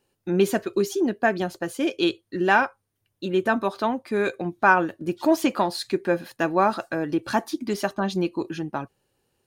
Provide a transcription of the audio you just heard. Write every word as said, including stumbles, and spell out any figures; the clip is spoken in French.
Mais ça peut aussi ne pas bien se passer. Et là, il est important qu'on parle des conséquences que peuvent avoir euh, les pratiques de certains gynécos. Je ne parle